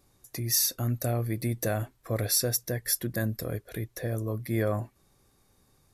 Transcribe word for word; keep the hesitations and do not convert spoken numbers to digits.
Estis antaŭvidita por sesdek studentoj pri teologio.